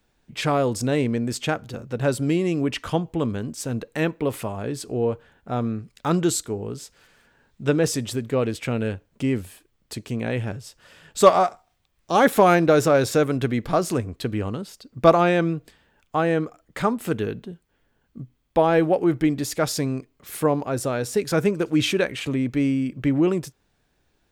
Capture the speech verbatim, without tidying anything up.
child's name in this chapter that has meaning which complements and amplifies or um, underscores the message that God is trying to give to King Ahaz. So I, I find Isaiah seven to be puzzling, to be honest, but I am I am comforted by what we've been discussing from Isaiah six. I think that we should actually be be willing to